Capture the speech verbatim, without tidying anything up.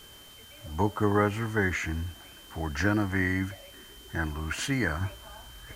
Book a reservation for Genevieve and Lucia